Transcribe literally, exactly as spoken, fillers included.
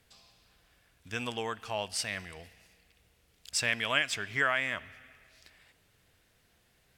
Then the Lord called Samuel. Samuel answered, "Here I am."